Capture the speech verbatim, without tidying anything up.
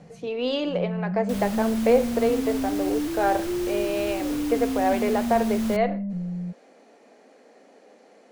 civil en una casita campestre intentando buscar eh, que se pueda ver el atardecer.